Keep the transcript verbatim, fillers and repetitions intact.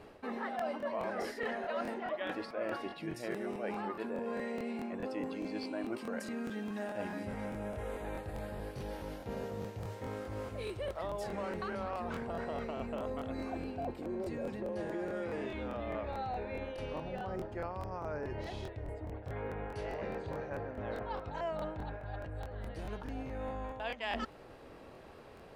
Father, we just ask that you have your way here today. And it's in Jesus' name we pray. Amen. Oh my God. You look so good. Oh my gosh. What happened there? Okay.